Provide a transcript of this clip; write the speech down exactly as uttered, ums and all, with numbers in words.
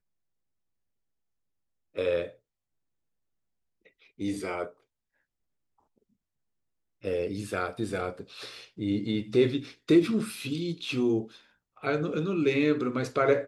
É, exato. É, exato, exato. E, e teve, teve um vídeo, ah, eu não, eu não lembro, mas para,